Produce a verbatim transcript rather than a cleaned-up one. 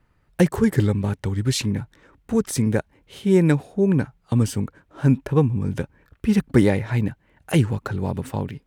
ꯑꯩꯈꯣꯏꯒ ꯂꯝꯕꯥ ꯇꯧꯔꯤꯕꯁꯤꯡꯅ ꯄꯣꯠꯁꯤꯡꯗ ꯍꯦꯟꯅ ꯍꯣꯡꯅ ꯑꯃꯁꯨꯡ ꯍꯟꯊꯕ ꯃꯃꯜꯗ ꯄꯤꯔꯛꯄ ꯌꯥꯏ ꯍꯥꯏꯅ ꯑꯩ ꯋꯥꯈꯜ ꯋꯥꯕ ꯐꯥꯎꯔꯤ꯫